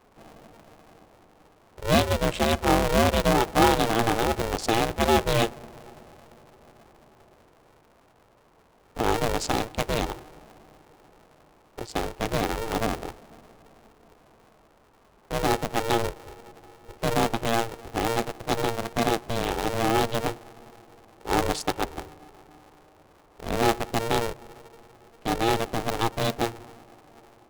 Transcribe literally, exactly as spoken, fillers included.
يجد شيخ يورد أقوالا على بعض المسائل كلامية، وهذه مسائل كبيرة مسائل كبيرة معروفة، كما تقدم كما بقي فإنك تقدم بالكلام فيها أنها واجبة أو مستحبة، وإذا تقدم كذلك في العقيدة